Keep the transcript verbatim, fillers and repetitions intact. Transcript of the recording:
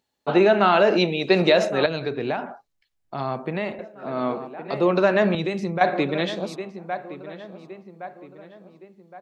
അധികം നാള് ഈ മീഥേൻ ഗ്യാസ് നിലനിൽക്കത്തില്ല. പിന്നെ അതുകൊണ്ട് തന്നെ മീഥേൻസ് ഇമ്പാക്ട് ഡിമിനിഷസ്